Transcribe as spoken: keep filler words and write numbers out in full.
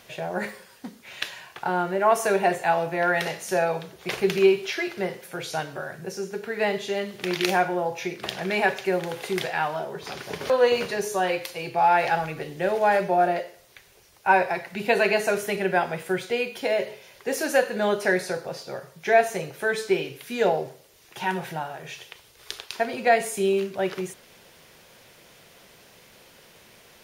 shower. um, it also has aloe vera in it, so it could be a treatment for sunburn. This is the prevention. Maybe you have a little treatment. I may have to get a little tube of aloe or something. Really just like a buy. I don't even know why I bought it. I, I, because I guess I was thinking about my first aid kit. This was at the military surplus store. Dressing, first aid, field, camouflaged. Haven't you guys seen like these